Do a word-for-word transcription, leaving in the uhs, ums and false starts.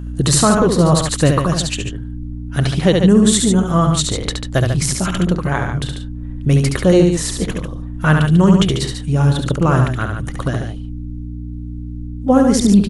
The disciples asked their question, and he had no sooner answered it than he spat on the ground, made clay with spittle, and anointed the eyes of the blind man with the clay. While this meeting